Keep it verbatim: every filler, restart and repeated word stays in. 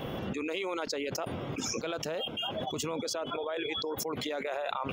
जो नहीं होना चाहिए था, गलत है। कुछ लोगों के साथ मोबाइल भी तोड़फोड़ किया गया है। आम